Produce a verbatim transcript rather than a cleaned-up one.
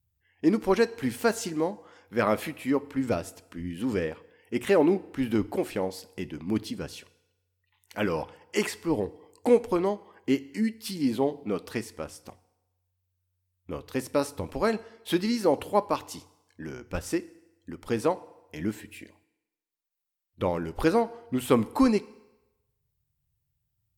et nous projette plus facilement vers un futur plus vaste, plus ouvert, et crée en nous plus de confiance et de motivation. Alors, explorons, comprenons et utilisons notre espace-temps. Notre espace temporel se divise en trois parties, le passé, le présent et le futur. Dans le présent, nous sommes connectés.